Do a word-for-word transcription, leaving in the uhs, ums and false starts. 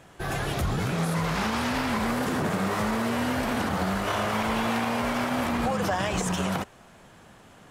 Curva à esquerda.